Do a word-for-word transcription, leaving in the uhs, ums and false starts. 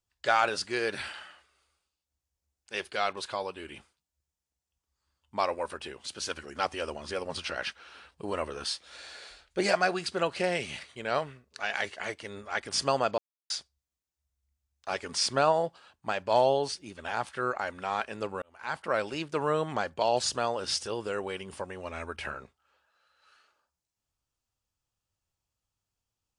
God is good. If God was Call of Duty. Modern Warfare two, specifically. Not the other ones. The other ones are trash. We went over this. But yeah, my week's been okay. You know, I, I, I can I can smell my balls. I can smell my balls even after I'm not in the room. After I leave the room, my ball smell is still there waiting for me when I return.